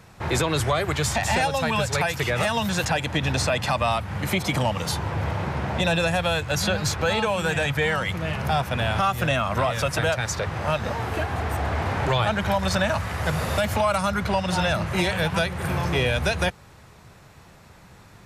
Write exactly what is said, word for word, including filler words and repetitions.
is on his way. We're just how long will it take? Together. How long does it take a pigeon to say cover fifty kilometres? You know, do they have a, a certain speed, or do they vary? Half an hour. Half an hour, Half an hour right? Yeah, so it's fantastic. about one hundred, right. one hundred kilometres an hour. They fly at one hundred kilometres an hour. Yeah, they, yeah. That, that